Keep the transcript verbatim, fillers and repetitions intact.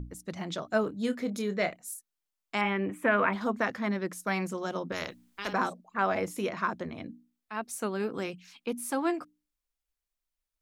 this potential, oh, you could do this. And so I hope that kind of explains a little bit about how I see it happening. Absolutely. It's so incredible.